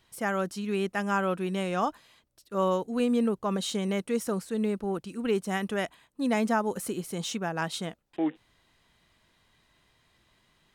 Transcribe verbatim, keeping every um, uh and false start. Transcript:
ဆရာတော်ကြီးတွေတန်ဃာတော်တွေနဲ့ရောဟိုဦးဝင်းမြင့်တို့ကော်မရှင်နဲ့တွဲဆုံဆွေးနွေးဖို့ဒီဥပဒေကြမ်းအတွက်ညှိနှိုင်းကြဖို့အစီအစဉ်ရှိပါလားရှင့်